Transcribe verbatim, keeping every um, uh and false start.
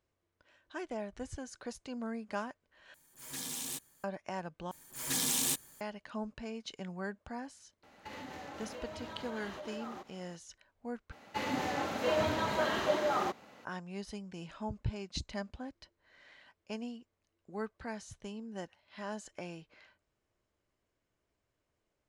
Hi there, this is Christy Marie Gott. How to add a blog static homepage in WordPress. This particular theme is WordPress. I'm using the homepage template. Any WordPress theme that has a